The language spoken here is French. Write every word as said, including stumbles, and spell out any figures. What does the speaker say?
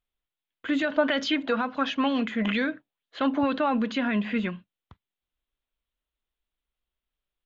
Plusieurs tentatives de rapprochement ont eu lieu, sans pour autant aboutir à une fusion.